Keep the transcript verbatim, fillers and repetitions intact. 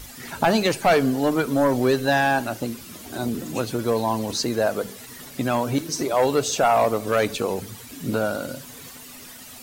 I think there's probably a little bit more with that, and I think um, as we go along we'll see that. But, you know, he's the oldest child of Rachel. The